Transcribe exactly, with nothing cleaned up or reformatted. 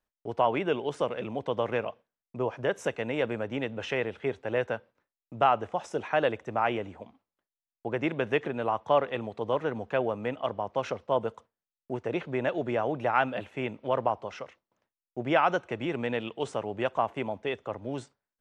وتعويض الأسر المتضررة بوحدات سكنية بمدينة بشاير الخير ثلاثة بعد فحص الحالة الاجتماعية ليهم. وجدير بالذكر أن العقار المتضرر مكون من أربعة عشر طابق وتاريخ بنائه بيعود لعام ألفين وأربعة عشر، وبيه عدد كبير من الأسر وبيقع في منطقة كرموز